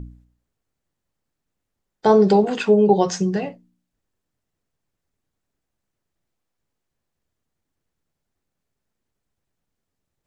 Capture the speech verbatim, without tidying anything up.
나는 너무 좋은 것 같은데?